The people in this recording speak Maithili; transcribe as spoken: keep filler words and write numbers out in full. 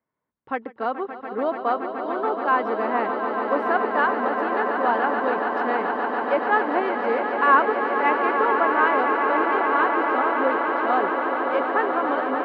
फटकब रोपब कोनो काज रहै ओ सबटा मशीनक द्वारा होइत छै। एतय धरि जे आब पैकेटो बनायब पहिने हाथसँ होइत छल। एखन हमर